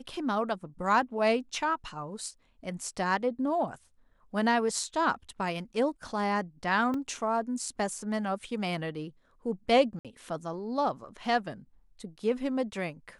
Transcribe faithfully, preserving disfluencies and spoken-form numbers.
came out of a Broadway chop house and started north, when I was stopped by an ill-clad, downtrodden specimen of humanity who begged me, for the love of heaven, to give him a drink.